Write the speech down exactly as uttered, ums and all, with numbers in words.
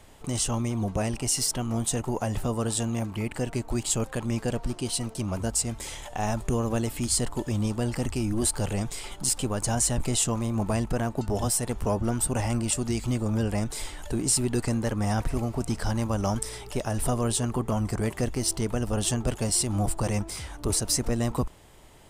ने Xiaomi mobile के system launcher को अल्फा वर्जन में अपडेट करके क्विक शॉर्टकट मेकर एप्लीकेशन की मदद से ऐप स्टोर वाले फीचर को इनेबल करके यूज़ कर रहे हैं, जिसकी वजह से आपके Xiaomi मोबाइल पर आपको बहुत सारे प्रॉब्लम्स और हैंग इशू देखने को मिल रहे हैं। तो इस वीडियो के अंदर मैं आप लोगों को दिखाने वाला हूँ कि अल्फा वर्जन को डाउनग्रेड करके स्टेबल वर्जन पर कैसे मूव करें। तो सबसे पहले आपको